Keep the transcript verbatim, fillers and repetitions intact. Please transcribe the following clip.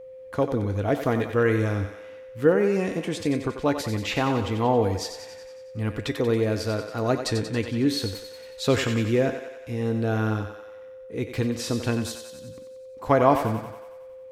coping with it. I find it very, uh, very uh, interesting and perplexing and challenging always. You know, particularly as uh, I like to make use of social media, and uh, it can sometimes, quite often,